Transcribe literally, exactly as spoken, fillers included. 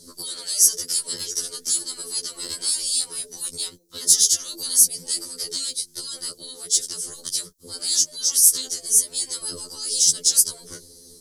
Заборонено із-за такими альтернативними видами енергії майбутнє, адже щороку на смітник викидають тонни овочів та фруктів. Вони ж можуть стати незамінними в екологічно чистому